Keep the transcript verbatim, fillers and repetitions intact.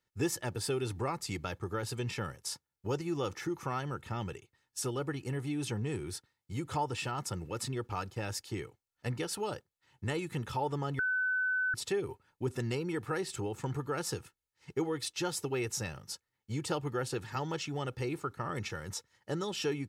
This episode is brought to you by Progressive Insurance. Whether you love true crime or comedy, celebrity interviews or news, you call the shots on what's in your podcast queue. And guess what? Now you can call them on your too with the Name Your Price tool from Progressive. It works just the way it sounds. You tell Progressive how much you want to pay for car insurance, and they'll show you